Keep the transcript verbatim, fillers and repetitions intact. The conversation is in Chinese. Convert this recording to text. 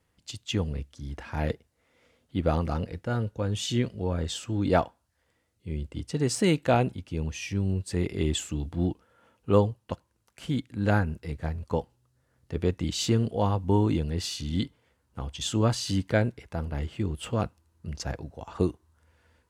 这种的期待，希望人会当关心我的需要，因为伫这个世间已经伤侪的事物，拢夺去咱的眼光，特别伫生活无用的时，然后一丝仔时间会当来休喘，毋知有偌好。